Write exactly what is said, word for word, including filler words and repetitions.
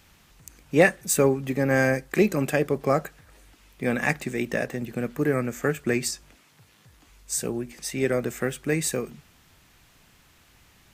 Yeah, so you're gonna click on typo clock, you're gonna activate that, and you're gonna put it on the first place so we can see it on the first place. So